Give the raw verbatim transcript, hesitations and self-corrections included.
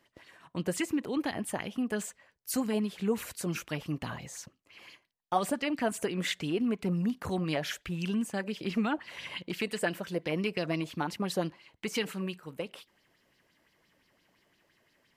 Und das ist mitunter ein Zeichen, dass zu wenig Luft zum Sprechen da ist. Außerdem kannst du im Stehen mit dem Mikro mehr spielen, sage ich immer. Ich finde es einfach lebendiger, wenn ich manchmal so ein bisschen vom Mikro weg